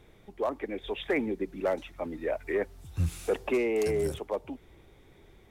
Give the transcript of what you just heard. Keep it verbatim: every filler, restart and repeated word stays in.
anche nel sostegno dei bilanci familiari, eh? perché soprattutto